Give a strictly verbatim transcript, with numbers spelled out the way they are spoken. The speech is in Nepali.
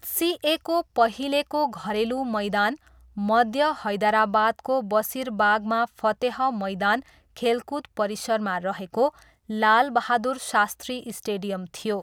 सिएको पहिलेको घरेलु मैदान मध्य हैदराबादको बसिरबागमा फतेह मैदान खेलकुद परिसरमा रहेको लाल बहादुर शास्त्री स्टेडियम थियो।